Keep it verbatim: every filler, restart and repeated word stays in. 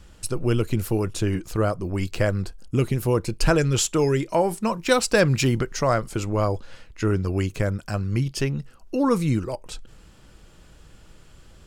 that we're looking forward to throughout the weekend. Looking forward to telling the story of not just M G but Triumph as well during the weekend and meeting all of you lot.